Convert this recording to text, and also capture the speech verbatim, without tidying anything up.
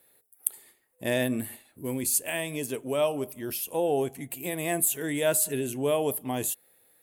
And when we sang, is it well with your soul? If you can't answer, yes, it is well with my soul.